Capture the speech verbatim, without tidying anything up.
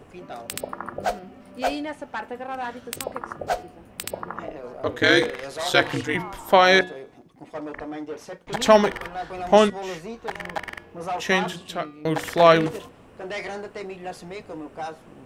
Quintal. Uhum. E aí nessa parte agarrada à habitação, o que é que se precisa? É, ok, secondary fire. Conforme o tamanho dele, se é atomic punch. Change attack mode fly with. Quando é grande até milho na semeia, como é o caso.